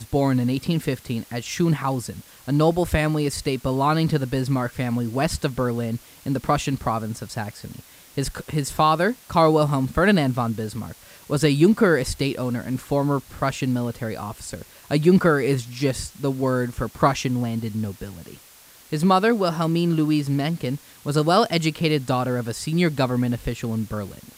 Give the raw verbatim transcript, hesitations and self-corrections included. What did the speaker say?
was born in eighteen fifteen at Schönhausen, a noble family estate belonging to the Bismarck family west of Berlin in the Prussian province of Saxony. His his father, Karl Wilhelm Ferdinand von Bismarck, was a Junker estate owner and former Prussian military officer. A Junker is just the word for Prussian landed nobility. His mother, Wilhelmine Louise Mencken, was a well-educated daughter of a senior government official in Berlin.